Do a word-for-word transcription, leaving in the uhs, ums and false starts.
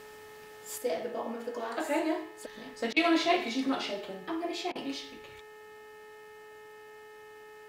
sit at the bottom of the glass. Okay, yeah. So, yeah. So do you want to shake? Because you've not shaken. I'm going to shake. You shake.